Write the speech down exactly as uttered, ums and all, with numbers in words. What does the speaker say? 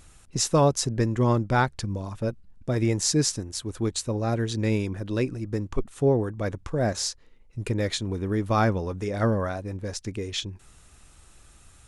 His thoughts had been drawn back to Moffat by the insistence with which the latter's name had lately been put forward by the press in connection with the revival of the Ararat investigation.